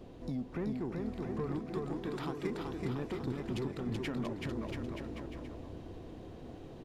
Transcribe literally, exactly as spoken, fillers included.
ইউক্রেনকে প্রলুব্ধ করতে থাকে ন্যাটো যুক্তরাষ্ট্রের জন্য।